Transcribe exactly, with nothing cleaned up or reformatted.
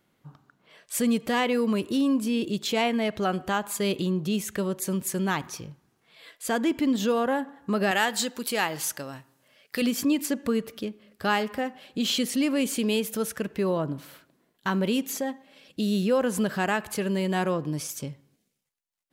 Санитариумы Индии и чайная плантация индийского Цинциннати, сады Пинджора Магараджи Путиальского, колесница пытки, калька и счастливое семейство скорпионов, Амрица и ее разнохарактерные народности.